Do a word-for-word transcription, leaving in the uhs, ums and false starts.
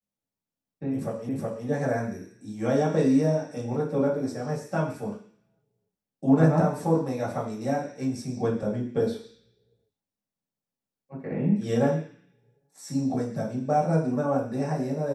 Mi Sí. familia, mi familia es grande. Y yo allá pedía en un restaurante que se llama Stanford, una Ajá. Stanford mega familiar en cincuenta mil pesos. Ok. Y eran cincuenta mil barras de una bandeja llena de